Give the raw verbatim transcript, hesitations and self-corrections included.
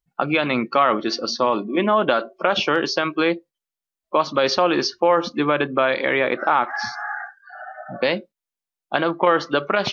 again in car, which is a solid. We know that pressure is simply caused by solid is force divided by area it acts. Okay? And of course, the pressure